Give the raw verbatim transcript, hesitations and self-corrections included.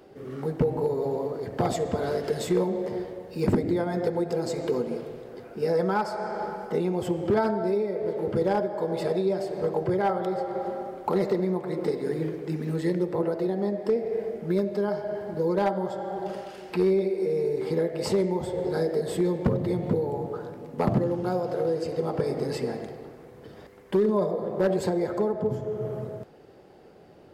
Muy poco espacio para detención y efectivamente muy transitorio. Y además teníamos un plan de recuperar comisarías recuperables con este mismo criterio, ir disminuyendo paulatinamente mientras logramos que eh, jerarquicemos la detención por tiempo más prolongado a través del sistema penitenciario. Tuvimos varios habeas corpus.